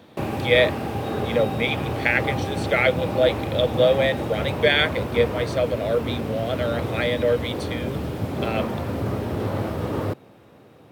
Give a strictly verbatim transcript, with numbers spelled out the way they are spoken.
get, you know, maybe package this guy with like a low-end running back and get myself an R B one or a high-end R B two. Um,